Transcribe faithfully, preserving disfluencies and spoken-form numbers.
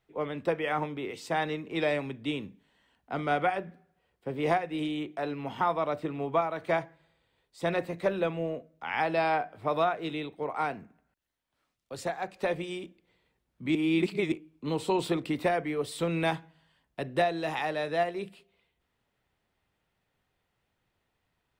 ومن تبعهم بإحسان إلى يوم الدين. أما بعد، ففي هذه المحاضرة المباركة سنتكلم على فضائل القرآن، وسأكتفي بذكر نصوص الكتاب والسنة الدالة على ذلك،